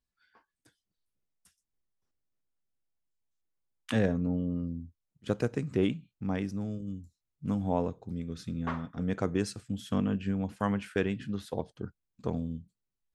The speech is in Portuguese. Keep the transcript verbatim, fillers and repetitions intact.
É, não. Já até tentei, mas não, não rola comigo assim. A, a minha cabeça funciona de uma forma diferente do software. Então,